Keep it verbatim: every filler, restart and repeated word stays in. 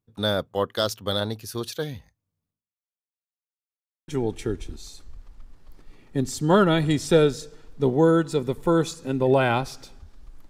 अपना पॉडकास्ट बनाने की सोच रहे हैं। Churches. In Smyrna, he says the words of the first and the last.